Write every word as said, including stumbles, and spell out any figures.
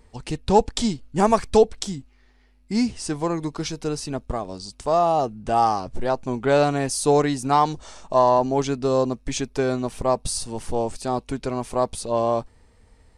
Окей, топки! Нямах топки! И се върнах до къщата да си направя. Затова, да, приятно гледане, сори, знам. А, може да напишете на Fraps в официалната Twitter на Fraps. А,